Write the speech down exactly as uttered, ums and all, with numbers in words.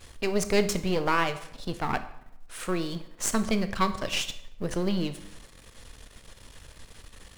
It was good to be alive, he thought. Free, something accomplished, with leave.